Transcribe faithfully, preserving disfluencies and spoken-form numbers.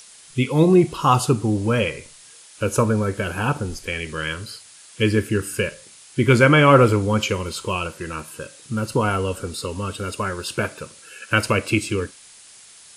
The only possible way that something like that happens, Danny Brams, is if you're fit. Because M A R doesn't want you on his squad if you're not fit. And that's why I love him so much, and that's why I respect him. And that's why T C U are